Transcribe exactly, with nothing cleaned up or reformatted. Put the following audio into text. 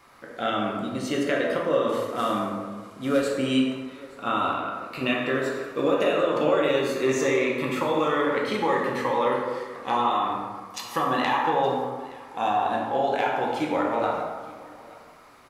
Um, you can see it's got a couple of um, U S B uh, connectors, but what that little board is, is a controller, a keyboard controller um, from an Apple, uh, an old Apple keyboard. Hold on.